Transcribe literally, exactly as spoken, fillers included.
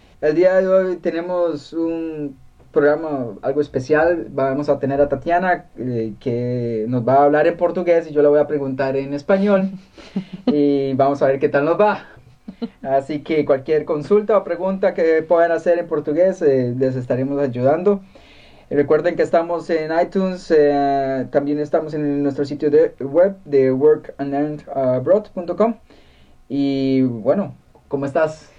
El día de hoy tenemos un programa algo especial. Vamos a tener a Tatiana eh, que nos va a hablar en portugués y yo le voy a preguntar en español y vamos a ver qué tal nos va. Así que cualquier consulta o pregunta que puedan hacer en portugués eh, les estaremos ayudando. Recuerden que estamos en iTunes, eh, también estamos en nuestro sitio de web de work and learn abroad punto com. Y bueno, ¿cómo estás?